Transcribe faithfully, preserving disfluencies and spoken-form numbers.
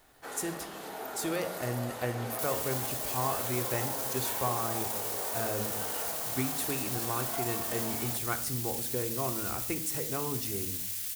to it and, and felt very much a part of the event just by um, retweeting and liking and, and interacting with what was going on. And I think technology